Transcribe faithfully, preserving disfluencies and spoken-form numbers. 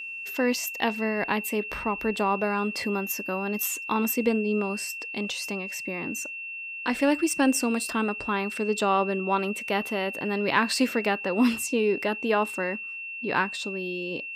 first ever, I'd say, proper job around two months ago, and it's honestly been the most interesting experience. I feel like we spend so much time applying for the job and wanting to get it, and then we actually forget that once you get the offer, you actually